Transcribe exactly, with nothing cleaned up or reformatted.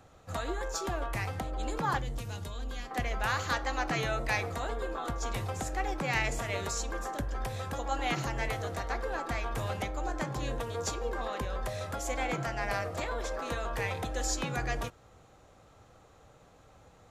恋落ち妖怪。犬も歩けば棒に当たれば、はたまた妖怪恋にも落ちる。好かれて愛され牛蜜とく、拒め離れと叩くは太鼓。猫股キューブに地味猛量、見せられたなら手を引く妖怪。愛しい我が